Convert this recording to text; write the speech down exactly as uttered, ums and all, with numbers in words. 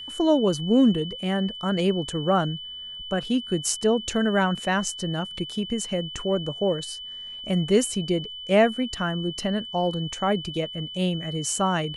Buffalo was wounded and unable to run, but he could still turn around fast enough to keep his head toward the horse, and this he did every time Lieutenant Alden tried to get an aim at his side.